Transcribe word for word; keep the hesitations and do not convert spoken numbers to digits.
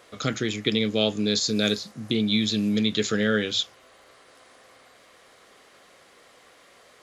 countries are getting involved in this and that it's being used in many different areas.